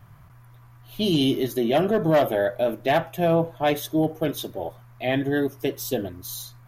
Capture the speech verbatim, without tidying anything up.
He is the younger brother of Dapto High School principal Andrew Fitzsimmons.